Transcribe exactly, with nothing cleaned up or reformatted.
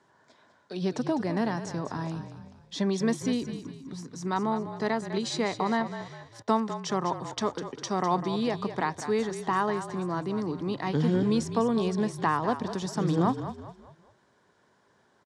Je to tou generáciou aj, že my sme si s, s mamou teraz bližšie, ona v tom, čo, ro, čo, čo robí, ako pracuje, že stále je s tými mladými ľuďmi, aj keď my spolu nie sme stále, pretože som mimo,